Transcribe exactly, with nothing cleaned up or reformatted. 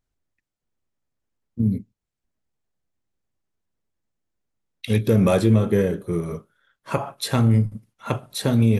음, 일단 마지막에 그 합창, 합창이